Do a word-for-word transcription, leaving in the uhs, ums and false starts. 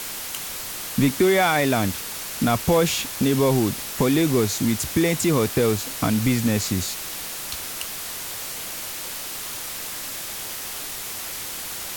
Victoria Island na posh neighborhood for Lagos with plenty hotels and businesses.